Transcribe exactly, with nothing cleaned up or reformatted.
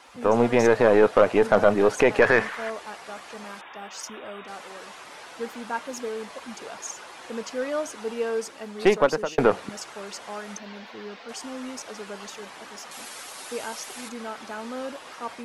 Todo muy bien, gracias a Dios, por aquí descansando. ¿Y vos qué? ¿Qué haces? Sí, ¿cuál te estás viendo?